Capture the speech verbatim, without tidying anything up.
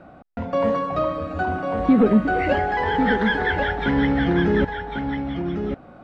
有人。